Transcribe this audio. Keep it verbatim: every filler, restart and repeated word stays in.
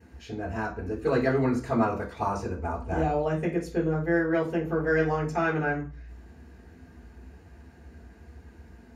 that happens. I feel like everyone has come out of the closet about that. Yeah, well, I think it's been a very real thing for a very long time, and I'm